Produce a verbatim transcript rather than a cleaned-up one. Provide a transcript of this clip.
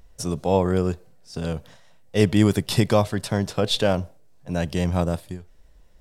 of the ball, really. So A B with a kickoff return touchdown in that game. How'd that feel?